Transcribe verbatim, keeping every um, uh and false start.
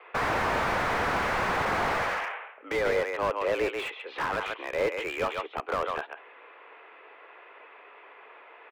Bio je to delić završne reči Josipa Broza.